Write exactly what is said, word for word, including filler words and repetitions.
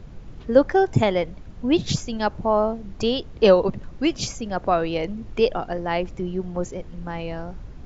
Local talent. Which Singapore dead eh, which Singaporean dead or alive do you most admire?